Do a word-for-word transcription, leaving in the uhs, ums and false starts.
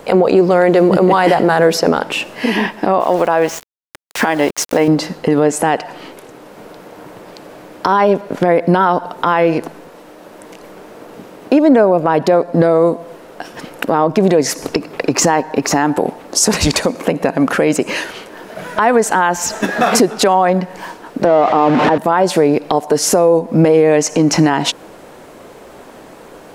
and what you learned and, and why that matters so much. Oh, what I was trying to explain to, was that I very now I even though if I don't know, well, I'll give you the ex exact example so that you don't think that I'm crazy. I was asked to join the um, advisory of the Seoul Mayors International.